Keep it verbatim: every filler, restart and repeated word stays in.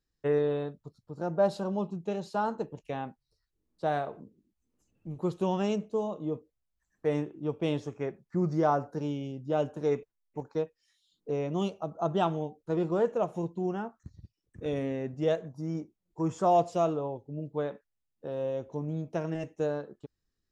E pot- potrebbe essere molto interessante perché, cioè, in questo momento io, pe- io penso che più di altri, di altre epoche, eh, noi ab- abbiamo, tra virgolette, la fortuna eh, di, di, con i social o comunque eh, con internet, eh, che